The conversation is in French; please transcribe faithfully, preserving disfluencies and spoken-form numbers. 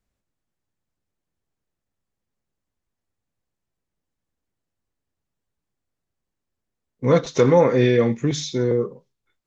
Ouais, totalement. Et en plus, euh,